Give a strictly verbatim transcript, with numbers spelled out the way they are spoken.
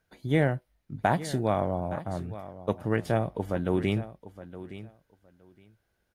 Here, back to our um, operator overloading.